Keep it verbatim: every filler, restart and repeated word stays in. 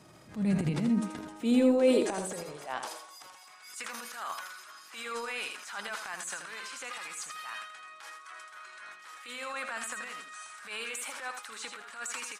보내드리는 브이오에이 방송입니다. 지금부터 브이오에이 저녁 방송을 시작하겠습니다. 브이오에이 방송은 매일 새벽 두 시부터 세 시까지